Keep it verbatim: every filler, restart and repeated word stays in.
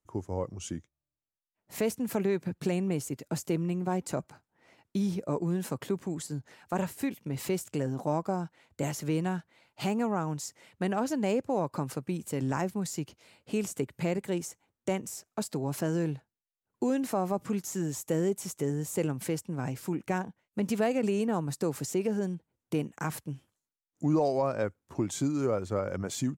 kunne for høj musik. Festen forløb planmæssigt, og stemningen var i top. I og uden for klubhuset var der fyldt med festglade rockere, deres venner, hangarounds, men også naboer kom forbi til livemusik, helstegt pattegris, dans og store fadøl. Udenfor var politiet stadig til stede, selvom festen var i fuld gang, men de var ikke alene om at stå for sikkerheden den aften. Udover at politiet jo altså er massivt